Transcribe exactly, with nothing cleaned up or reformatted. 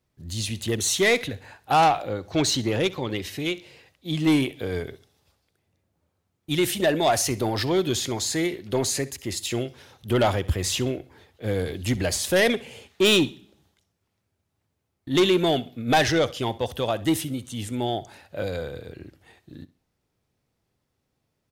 dix-huitième siècle a euh, considéré qu'en effet, il est, euh, il est finalement assez dangereux de se lancer dans cette question de la répression euh, du blasphème. Et l'élément majeur qui emportera définitivement euh,